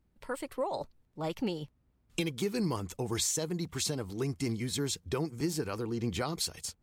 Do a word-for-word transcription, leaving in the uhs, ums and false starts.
Perfect role, like me. In a given month, over seventy percent of LinkedIn users don't visit other leading job sites.